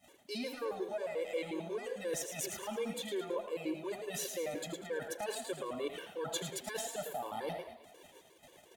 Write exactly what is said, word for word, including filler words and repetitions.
Either way, a witness is coming to a witness stand to bear testimony or to testify